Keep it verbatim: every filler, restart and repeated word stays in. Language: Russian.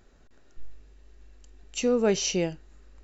че ваще